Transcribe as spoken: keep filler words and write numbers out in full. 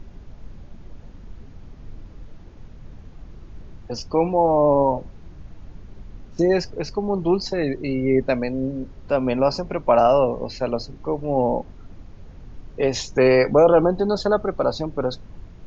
Es como, sí, es, es como un dulce y también, también lo hacen preparado, o sea, lo hacen como, este, bueno, realmente no sé la preparación, pero es